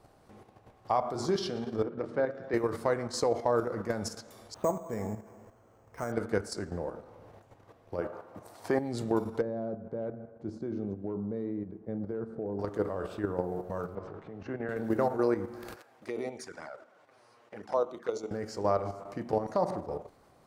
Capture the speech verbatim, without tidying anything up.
opposition, the, the fact that they were fighting so hard against something, kind of gets ignored. Like, things were bad, bad decisions were made, and therefore look at our hero, Martin Luther King Junior, and we don't really get into that, in part because it makes a lot of people uncomfortable.